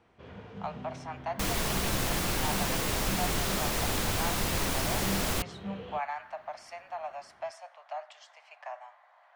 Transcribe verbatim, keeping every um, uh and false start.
El percentatge proporcionat a les despeses del personal d'interès és d'un quaranta per cent de la despesa total justificada.